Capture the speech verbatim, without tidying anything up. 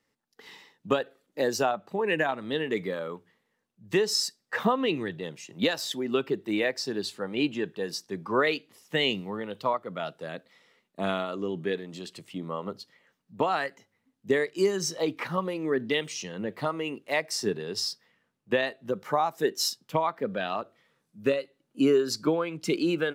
But as I pointed out a minute ago, this coming redemption, yes, we look at the Exodus from Egypt as the great thing. We're going to talk about that uh, a little bit in just a few moments. But there is a coming redemption, a coming Exodus that the prophets talk about that is going to even